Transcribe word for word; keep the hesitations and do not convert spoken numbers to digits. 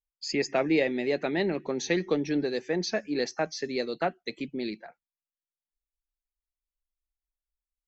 S'hi establia immediatament el Consell Conjunt de Defensa i l'Estat seria dotat d'equip militar.